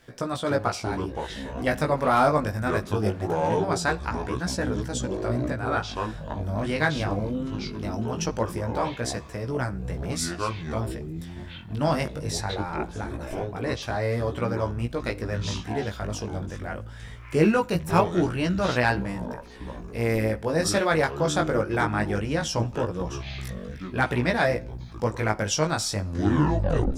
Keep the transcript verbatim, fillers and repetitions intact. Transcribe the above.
Esto no suele pasar, y ya está comprobado con decenas de estudios. El metabolismo basal apenas se reduce absolutamente nada, no llega ni a un, ni a un ocho por ciento aunque se esté durante meses. Entonces, no es esa la, la razón, ¿vale? Este es otro de los mitos que hay que desmentir y dejarlo absolutamente claro. ¿Qué es lo que está ocurriendo realmente? Eh, pueden ser varias cosas, pero la mayoría son por dos. La primera es porque la persona se mueve